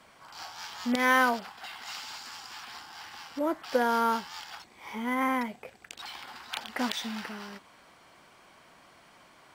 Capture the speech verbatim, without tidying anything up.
Now. What the heck? Gushing God.